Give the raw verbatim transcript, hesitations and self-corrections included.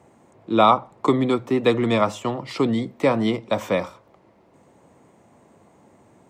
La communauté d'agglomération Chauny-Tergnier-La Fère.